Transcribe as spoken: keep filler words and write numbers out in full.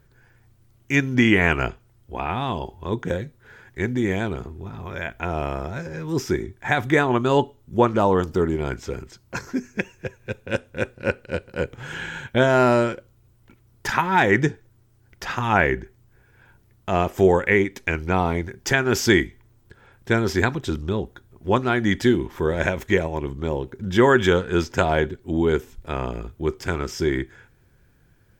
Indiana. Wow. Okay. Indiana. Wow. Uh, we'll see. Half gallon of milk, one dollar and thirty-nine cents. uh, tied, tied uh, for eight and nine, Tennessee. Tennessee, how much is milk? one ninety-two for a half gallon of milk. Georgia is tied with uh, with Tennessee.